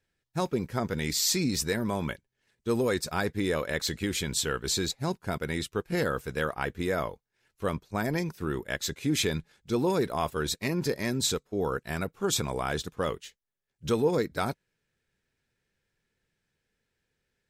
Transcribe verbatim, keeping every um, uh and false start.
helping companies seize their moment. Deloitte's I P O execution services help companies prepare for their I P O. From planning through execution, Deloitte offers end-to-end support and a personalized approach. Deloitte dot com